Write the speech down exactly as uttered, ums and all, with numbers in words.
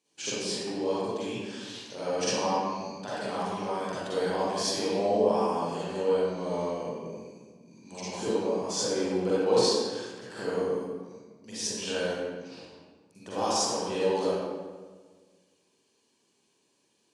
čo silu ako ty, čo mám také navnímané, tak to je hlavne s filmov a ja milujem možno film a sériu Bad Boys, tak myslím, že dva z toho diel